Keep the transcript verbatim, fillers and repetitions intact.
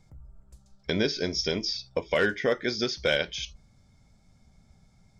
In this instance, a fire truck is dispatched,